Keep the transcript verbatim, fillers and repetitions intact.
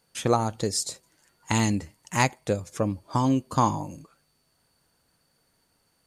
martial artist and actor from Hong Kong.